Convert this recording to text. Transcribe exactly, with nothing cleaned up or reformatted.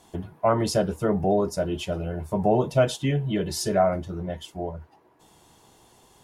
Armies had to throw bullets at each other. If a bullet touched you, you had to sit out until the next war.